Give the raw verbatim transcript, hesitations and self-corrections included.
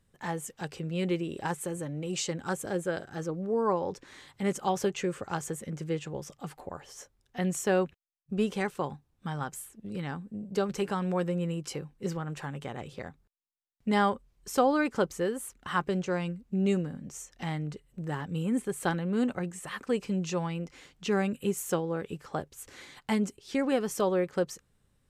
as a community, us as a nation, us as a as a world. And it's also true for us as individuals, of course. And so be careful, my loves. You know, don't take on more than you need to, is what I'm trying to get at here. Now, solar eclipses happen during new moons, and that means the sun and moon are exactly conjoined during a solar eclipse. And here we have a solar eclipse